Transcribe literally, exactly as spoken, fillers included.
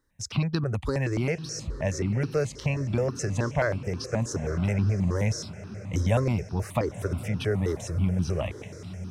His kingdom of the Planet of the Apes, as a ruthless king builds his empire at the expense of the remaining human race, a young ape will fight for the future of apes and humans alike.